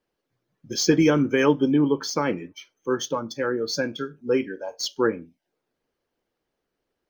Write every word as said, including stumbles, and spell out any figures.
The city unveiled the new-look signage, first Ontario Centre, later that spring.